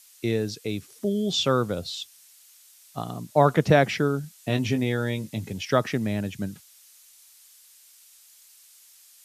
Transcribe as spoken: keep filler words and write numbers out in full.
is a full service um, architecture, engineering, and construction management